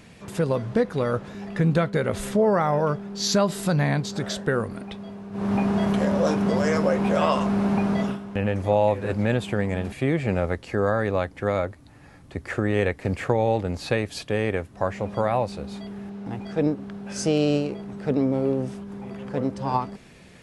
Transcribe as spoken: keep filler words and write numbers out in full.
Philip Bickler conducted a four-hour self-financed experiment. Can't let go of my job. It involved administering an infusion of a curare-like drug to create a controlled and safe state of partial paralysis. I couldn't see, couldn't move, couldn't talk.